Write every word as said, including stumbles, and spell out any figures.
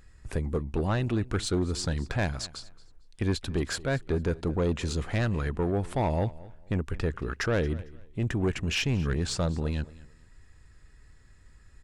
but blindly pursue the same tasks, it is to be expected that the wages of hand labor will fall, in a particular trade, into which machinery is suddenly in.